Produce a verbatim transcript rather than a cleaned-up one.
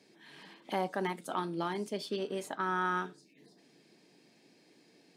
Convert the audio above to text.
uh, connect online. So she is a